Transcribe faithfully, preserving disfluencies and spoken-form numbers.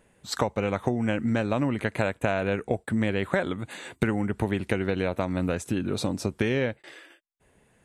skapa relationer mellan olika karaktärer och med dig själv beroende på vilka du väljer att använda i strider och sånt. Så att det är